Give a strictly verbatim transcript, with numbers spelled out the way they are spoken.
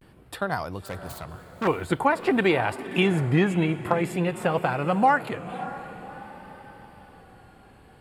turnout it looks like this summer? Well, there's a question to be asked. Is Disney pricing itself out of the market?